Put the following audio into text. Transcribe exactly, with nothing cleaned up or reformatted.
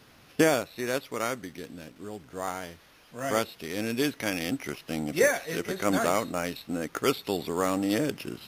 Yeah, see, that's what I'd be getting at, real dry, right. crusty. And it is kind of interesting if, yeah, it, if it comes nice. out nice and the crystals around the edges.